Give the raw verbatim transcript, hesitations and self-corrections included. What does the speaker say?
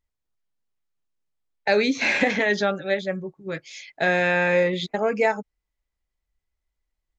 Ah oui, j'en- ouais, j'aime beaucoup. Ouais. Euh, j'ai regardé.